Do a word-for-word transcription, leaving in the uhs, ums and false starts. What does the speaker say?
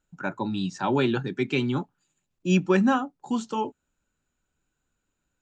comprar con mis abuelos de pequeño. Y pues nada, justo